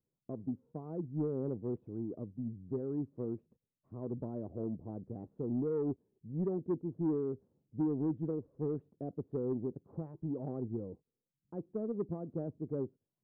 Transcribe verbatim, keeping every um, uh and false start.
of the five-year anniversary of the very first How to Buy a Home podcast. So no, you don't get to hear the original first episode with crappy audio. I started the podcast because